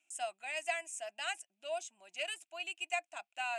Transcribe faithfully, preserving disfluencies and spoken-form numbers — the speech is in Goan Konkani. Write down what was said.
सगळेजाण सदांच दोश म्हजेरच पयलीं कित्याक थापतात?